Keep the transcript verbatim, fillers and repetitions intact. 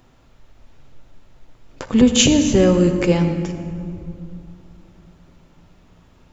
включи зе уикенд